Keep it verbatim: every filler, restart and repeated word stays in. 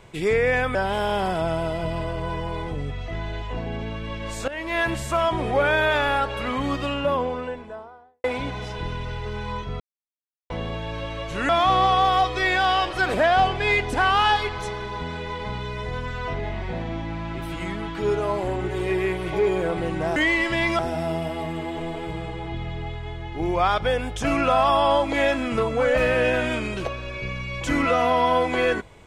Hear me now, singing somewhere through the lonely night. Draw the arms that held me tight. If you could only hear me now, dreaming out. Oh, I've been too long in the wind, too long in